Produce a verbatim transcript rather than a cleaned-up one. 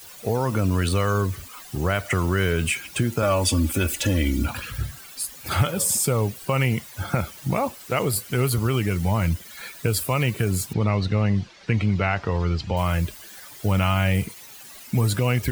Oregon Reserve, Raptor Ridge, two thousand fifteen. That's so funny. Well, that was it was a really good wine. It's funny because when I was going thinking back over this blind, when I was going through